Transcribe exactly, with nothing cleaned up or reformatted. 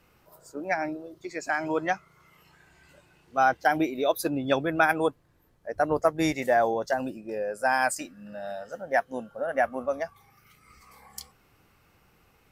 Xuống nhà chiếc xe sang luôn nhá. Và trang bị thì option thì nhiều miên man luôn. Đấy, tắp lô tắp đi thì đều trang bị da xịn rất là đẹp luôn, có rất là đẹp luôn vâng nhá.